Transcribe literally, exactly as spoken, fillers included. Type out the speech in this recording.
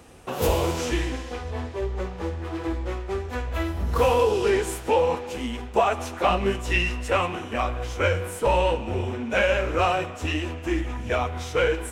Очі, коли спокій батькам, дітям, як же цьому не радіти, як же